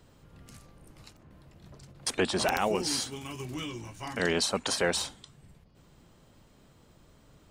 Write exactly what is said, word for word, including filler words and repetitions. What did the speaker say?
This bitch is ours. There he is, up the stairs.